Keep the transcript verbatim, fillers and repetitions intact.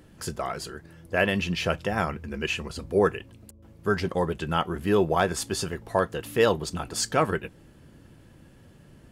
oxidizer, that engine shut down and the mission was aborted. Virgin Orbit did not reveal why the specific part that failed was not discovered.